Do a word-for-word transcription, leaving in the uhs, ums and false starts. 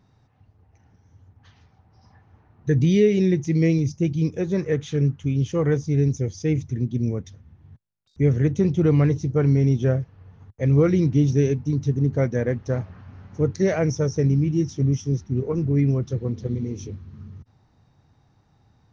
The D A in Letsimeng is taking urgent action to ensure residents have safe drinking water. We have written to the municipal manager and will engage the acting technical director for clear answers and immediate solutions to the ongoing water contamination.